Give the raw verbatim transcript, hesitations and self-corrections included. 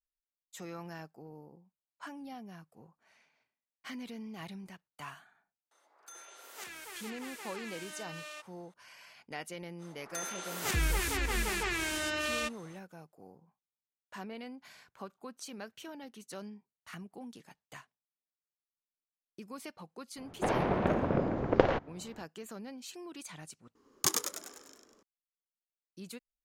조용하고 황량하고 하늘은 아름답다. 비는 거의 내리지 않고 낮에는 내가 살던 곳에 기온이 올라가고 밤에는 벚꽃이 막 피어나기 전 밤 공기 같다. 이곳의 벚꽃은 피지 않는다. 온실 밖에서는 식물이 자라지 못. 이 주